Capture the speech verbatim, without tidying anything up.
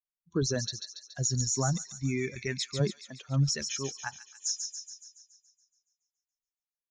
presented as an Islamic view against rape and homosexual acts.